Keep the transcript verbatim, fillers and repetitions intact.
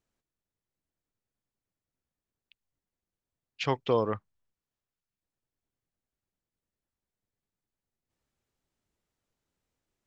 Çok doğru.